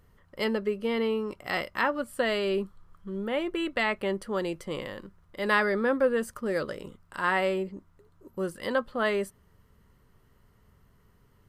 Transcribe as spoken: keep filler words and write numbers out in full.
in the beginning, I, I would say maybe back in twenty ten. And I remember this clearly. I was in a place